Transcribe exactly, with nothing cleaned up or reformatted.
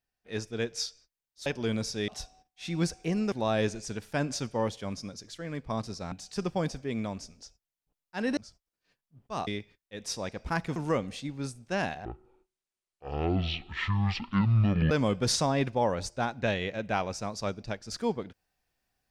is that it's side lunacy. She was in the flies. It's a defense of Boris Johnson that's extremely partisan, to the point of being nonsense. And it is. But it's like a pack of a room. She was there. As she was in the limo beside Boris that day at Dallas outside the Texas school book.